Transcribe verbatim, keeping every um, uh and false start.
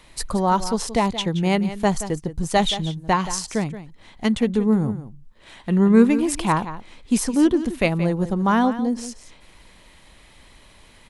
His colossal stature manifested the possession of vast strength, entered the room, and removing his cap, he saluted the family with a mildness